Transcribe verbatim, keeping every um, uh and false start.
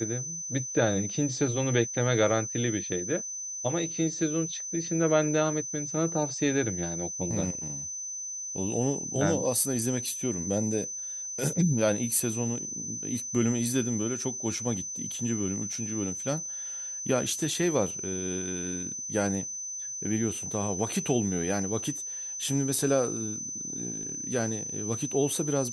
dedim. Bitti yani. İkinci sezonu bekleme garantili bir şeydi. Ama ikinci sezon çıktığı için de ben devam etmeni sana tavsiye ederim yani o konuda. Hmm. O- Onu Yani onu aslında izlemek istiyorum. Ben de yani ilk sezonu ilk bölümü izledim, böyle çok hoşuma gitti. İkinci bölüm, üçüncü bölüm falan. Ya işte şey var, e, yani biliyorsun daha vakit olmuyor. Yani vakit şimdi mesela, e, yani vakit olsa biraz